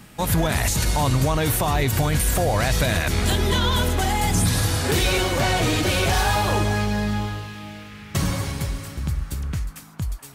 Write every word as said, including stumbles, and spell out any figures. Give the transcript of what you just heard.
Northwest on one oh five point four F M. The Northwest Real Radio.